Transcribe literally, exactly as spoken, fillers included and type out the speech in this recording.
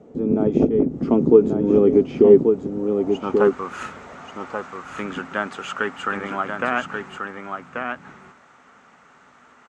In nice shape. Trunklets in really good shape. Trunklets in really good shape. No type of, no type of things or dents or scrapes or anything like that. Scrapes or anything like that.